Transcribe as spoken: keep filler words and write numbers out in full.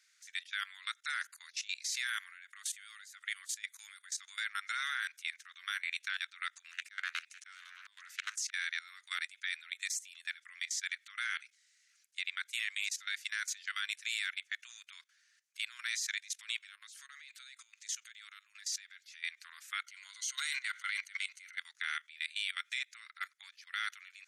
Sì, diciamo, l'attacco, ci siamo, nelle prossime ore sapremo se e come questo governo andrà avanti. Entro domani l'Italia dovrà comunicare l'entità della manovra finanziaria dalla quale dipendono i destini delle promesse elettorali. Ieri mattina il ministro delle Finanze Giovanni Tria ha ripetuto di non essere disponibile allo sforamento dei conti superiore all'uno virgola sei per cento, l'ha fatto in modo solenne, apparentemente irrevocabile. Io, ha detto, ho giurato nell'interno